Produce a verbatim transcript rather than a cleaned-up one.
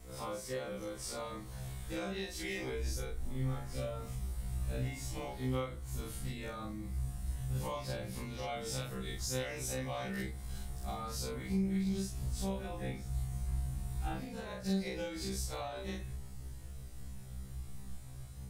Als ja, dat um, ja, die twee is dat niemand uh, and he's talking about the, the um the front end from the driver's effort. It's they're in the same binary, uh, so we can we can just swap out things. I think that I did get noticed. Uh, it,